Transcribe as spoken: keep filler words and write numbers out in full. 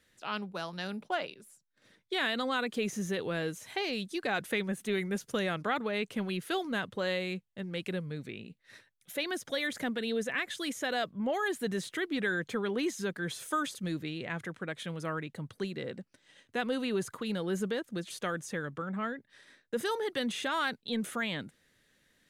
on well-known plays. Yeah, in a lot of cases it was, hey, you got famous doing this play on Broadway. Can we film that play and make it a movie? Famous Players Company was actually set up more as the distributor to release Zucker's first movie after production was already completed. That movie was Queen Elizabeth, which starred Sarah Bernhardt. The film had been shot in France.